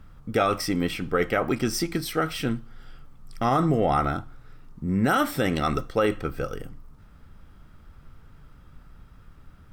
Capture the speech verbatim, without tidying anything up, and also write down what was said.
Galaxy Mission Breakout, we could see construction on Moana, nothing on the Play Pavilion.